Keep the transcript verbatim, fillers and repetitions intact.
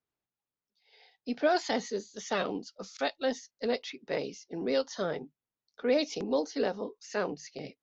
He processes the sounds of fretless electric bass in real time, creating multi-level soundscape.